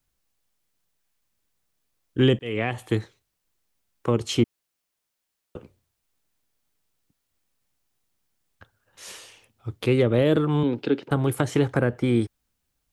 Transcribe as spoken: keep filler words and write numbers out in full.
Le pegaste, por chi. Ok, a ver, mm, creo que están muy fáciles para ti.